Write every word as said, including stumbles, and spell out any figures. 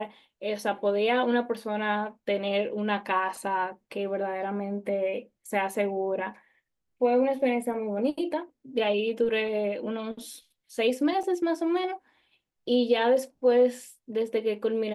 eh, o sea, ¿podría una persona tener una casa que verdaderamente sea segura? Fue una experiencia muy bonita. De ahí duré unos seis meses más o menos. Y ya después, desde que culminé